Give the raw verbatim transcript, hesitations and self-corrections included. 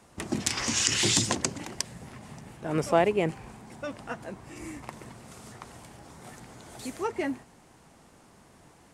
Down the slide again. Come on. Keep looking.